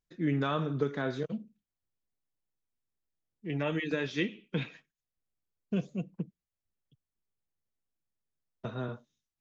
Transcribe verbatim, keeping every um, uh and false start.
Une âme d'occasion, une âme usagée. Ah,